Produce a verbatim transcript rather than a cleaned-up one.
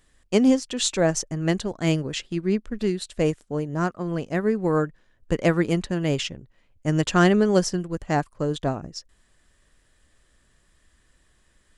In his distress and mental anguish, he reproduced faithfully not only every word, but every intonation, and the Chinaman listened with half-closed eyes.